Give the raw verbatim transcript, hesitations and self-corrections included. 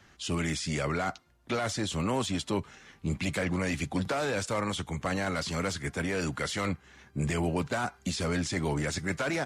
sobre si habla clases o no, si esto implica alguna dificultad. Hasta ahora nos acompaña la señora secretaria de Educación de Bogotá, Isabel Segovia. Secretaria,